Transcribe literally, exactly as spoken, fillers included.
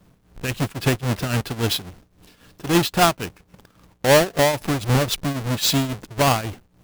Thank you for taking the time to listen. Today's topic, all offers must be received by